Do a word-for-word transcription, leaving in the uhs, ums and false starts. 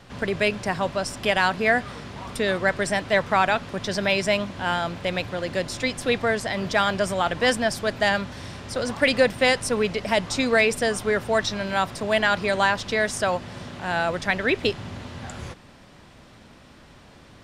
pretty big to help us get out here to represent their product, which is amazing. Um, they make really good street sweepers, and John does a lot of business with them. So it was a pretty good fit. So we did, had two races. We were fortunate enough to win out here last year, so uh, we're trying to repeat.